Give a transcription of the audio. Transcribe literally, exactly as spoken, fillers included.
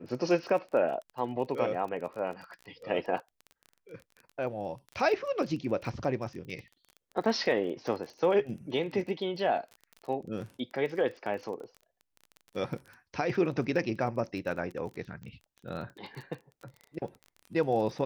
ずっとそれ使ってたら、田んぼとかに雨が降らなくてみたいな。でも台風の時期は助かりますよね。あ、確かにそうです。そういう、うん、限定的にじゃあ、とうん、いっかげつぐらい使えそうですね。台風の時だけ頑張っていただいて、OK さんに。うん、でも、でもそ